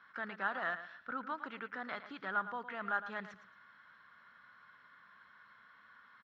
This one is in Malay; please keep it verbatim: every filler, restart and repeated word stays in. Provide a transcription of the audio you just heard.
negara berhubung kedudukan atlet dalam program latihan